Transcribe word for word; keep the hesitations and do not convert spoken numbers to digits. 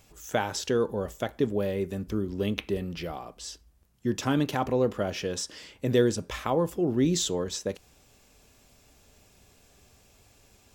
faster or effective way than through LinkedIn Jobs. Your time and capital are precious, and there is a powerful resource that